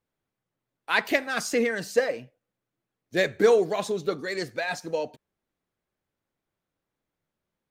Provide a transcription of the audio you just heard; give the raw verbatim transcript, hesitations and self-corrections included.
I cannot sit here and say that Bill Russell's the greatest basketball player.